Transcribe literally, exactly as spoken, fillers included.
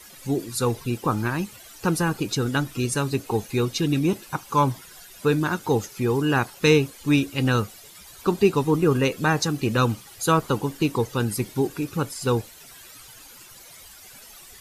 vụ dầu khí Quảng Ngãi tham gia thị trường đăng ký giao dịch cổ phiếu chưa niêm yết Upcom với mã cổ phiếu là pê quy en. Công ty có vốn điều lệ ba trăm tỷ đồng do Tổng công ty Cổ phần Dịch vụ Kỹ thuật Dầu